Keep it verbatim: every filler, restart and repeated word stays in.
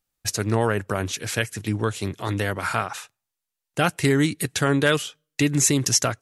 Mister NORAD branch effectively working on their behalf. That theory, it turned out, didn't seem to stack